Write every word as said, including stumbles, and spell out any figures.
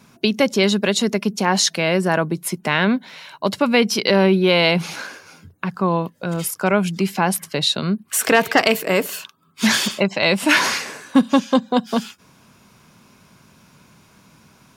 Pýtate, že prečo je také ťažké zarobiť si tam. Odpoveď je ako skoro vždy fast fashion. Skrátka ef ef. ef ef.